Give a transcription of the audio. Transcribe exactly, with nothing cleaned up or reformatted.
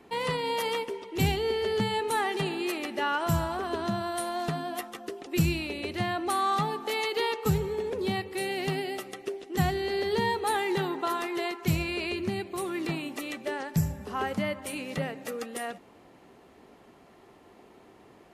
भारतीय तुला